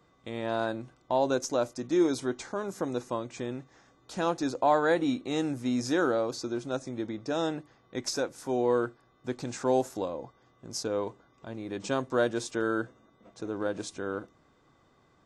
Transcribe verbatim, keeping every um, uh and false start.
And all that's left to do is return from the function. Count is already in v zero, so there's nothing to be done except for the control flow. And so I need a jump register to the register